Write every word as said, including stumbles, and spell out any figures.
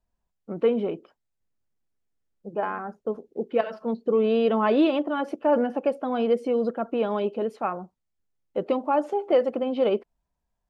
Não tem jeito. Gasto, o que elas construíram, aí entra nessa, nessa questão aí desse uso capião aí que eles falam. Eu tenho quase certeza que tem direito.